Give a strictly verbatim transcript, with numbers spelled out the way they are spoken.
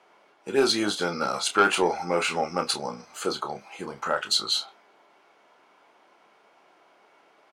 It is used in uh, spiritual, emotional, mental, and physical healing practices.